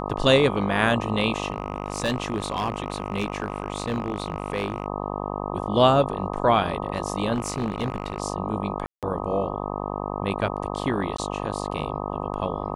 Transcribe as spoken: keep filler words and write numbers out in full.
The play of imagination with the sensuous objects of nature for symbols and faith, with love and pride as the unseen impetus and moving power of all, make up the curious chess game of a poem.